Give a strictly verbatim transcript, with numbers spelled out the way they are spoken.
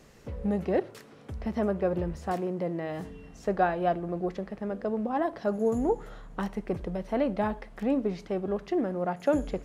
ምግብ ከተመገብ ለምሳሌ እንደነ ስጋ ያሉ ምግቦችን ከተመገብን በኋላ ከጎኑ አትክልት በተለይ ዳርክ ግሪን ቬጂቴብሎችን መኖራቸውን ቼክ